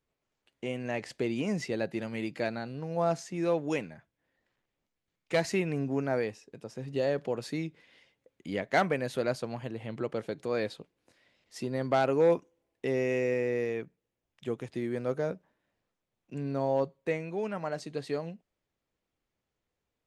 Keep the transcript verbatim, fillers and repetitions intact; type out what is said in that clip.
en la experiencia latinoamericana no ha sido buena, casi ninguna vez. Entonces ya de por sí, y acá en Venezuela somos el ejemplo perfecto de eso. Sin embargo, eh, yo que estoy viviendo acá, no tengo una mala situación